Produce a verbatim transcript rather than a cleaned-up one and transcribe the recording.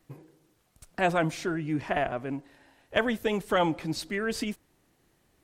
as I'm sure you have. And everything from conspiracy